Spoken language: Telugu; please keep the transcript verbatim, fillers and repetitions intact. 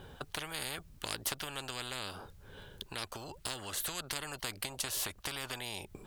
మాత్రమే బాధ్యత ఉన్నందువల్ల నాకు ఆ వస్తువు ధరను తగ్గించే శక్తి లేదని